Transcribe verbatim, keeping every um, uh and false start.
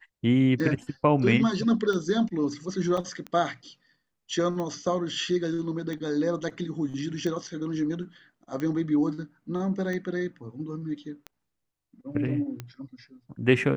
E É. Então principalmente, imagina, por exemplo, se fosse Jurassic Park, Tiranossauro chega ali no meio da galera, dá aquele rugido, geral se cagando de medo, aí vem um Baby Yoda. Não, peraí, peraí, pô, vamos dormir aqui. Vamos, pre- vamos tirar um cochilo. deixa,